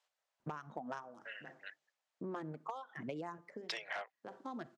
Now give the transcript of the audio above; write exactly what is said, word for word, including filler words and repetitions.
บางของเราอะแบบมันก็หาได้ยากขึ้นจริงครับแล้วพอเหมือน